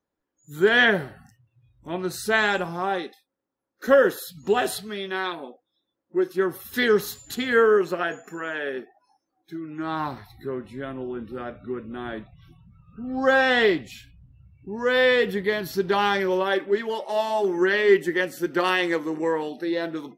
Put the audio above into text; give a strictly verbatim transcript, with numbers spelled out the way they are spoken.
There, on the sad height, curse, bless me now. With your fierce tears I'd pray. Do not go gentle into that good night. Rage, rage against the dying of the light. We will all rage against the dying of the world, the end of the